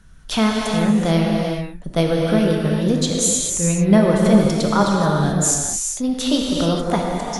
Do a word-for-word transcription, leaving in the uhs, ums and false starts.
Camped here and there, but they were grave and religious, bearing no affinity to other elements, and incapable of theft.